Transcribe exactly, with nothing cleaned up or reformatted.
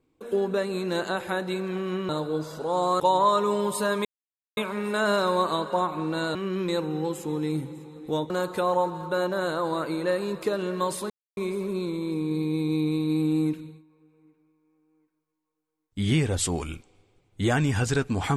بين أحد غفران قالوا سمعنا وأطعنا من رسله وغفرانك ربنا وإليك المصير. ये रसूल यानी हजरत मोहम्मद